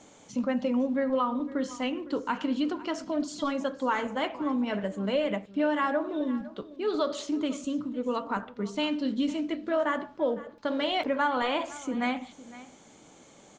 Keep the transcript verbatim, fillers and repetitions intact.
cinquenta e um vírgula um por cento acreditam que as condições atuais da economia brasileira pioraram muito, e os outros trinta e cinco vírgula quatro por cento dizem ter piorado pouco. Também prevalece, né,